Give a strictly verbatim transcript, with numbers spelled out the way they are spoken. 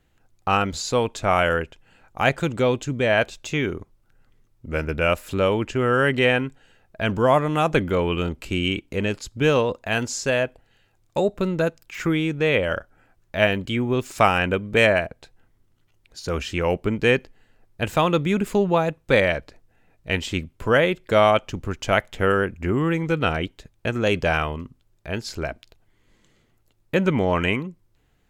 I'm so tired. I could go to bed too." Then the dove flew to her again and brought another golden key in its bill and said, "Open that tree there, and you will find a bed." So she opened it and found a beautiful white bed, and she prayed God to protect her during the night and lay down and slept. In the morning,